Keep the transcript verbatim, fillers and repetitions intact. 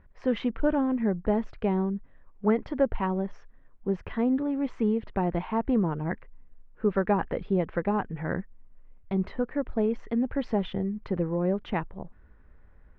So she put on her best gown, went to the palace, was kindly received by the happy monarch, who forgot that he had forgotten her, and took her place in the procession to the royal chapel.